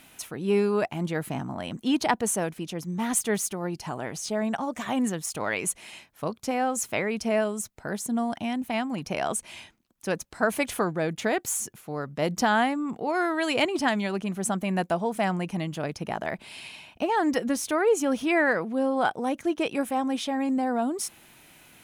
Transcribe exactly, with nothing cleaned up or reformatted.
It's for you and your family. Each episode features master storytellers sharing all kinds of stories, folk tales, fairy tales, personal and family tales. So it's perfect for road trips, for bedtime, or really anytime you're looking for something that the whole family can enjoy together. And the stories you'll hear will likely get your family sharing their own stories.